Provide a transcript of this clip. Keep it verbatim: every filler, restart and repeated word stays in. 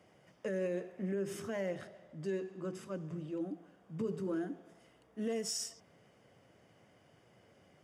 Euh, le frère de Godefroy de Bouillon, Baudouin, laisse